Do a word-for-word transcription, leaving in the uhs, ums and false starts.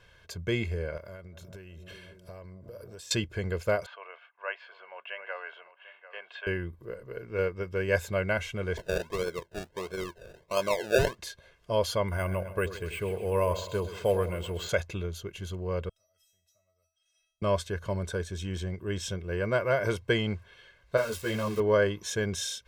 to be here, and the um, the seeping of that sort of racism or jingoism into uh, the, the, the ethno-nationalist herd of people who are not white, are somehow not British, or, or are still foreigners or settlers, which is a word nastier commentators using recently, and that, that has been that has been underway since